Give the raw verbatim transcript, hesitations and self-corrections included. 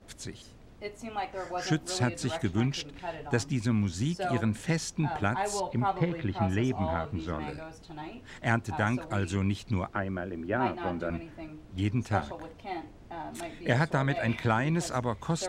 Schütz hat sich gewünscht, dass diese Musik ihren festen Platz im täglichen Leben haben solle. Erntedank also nicht nur einmal im Jahr, sondern jeden Tag. Er hat damit ein kleines, aber kostbares